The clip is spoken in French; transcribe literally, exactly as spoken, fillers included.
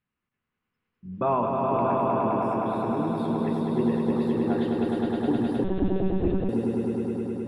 Bah, pour la fin de la réception, sont estimés les personnages principaux de cette